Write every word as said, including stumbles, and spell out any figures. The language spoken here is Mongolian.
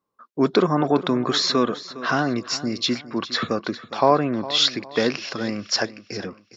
Өдөр хоногуд өнгөрсөөр хаан эзний жил бүр зохиодог тоорын үдэшлэг, барилгын цаг ирэв.